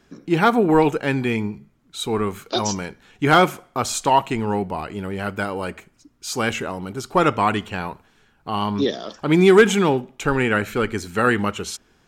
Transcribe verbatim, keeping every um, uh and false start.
You have a world-ending sort of That's... element. You have a stalking robot. You know, you have that like slasher element. There's quite a body count. Um, yeah. I mean, the original Terminator, I feel like, is very much a